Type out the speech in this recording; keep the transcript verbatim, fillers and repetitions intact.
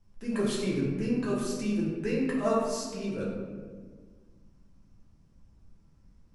Think of Stephen, think of Stephen, think of Stephen.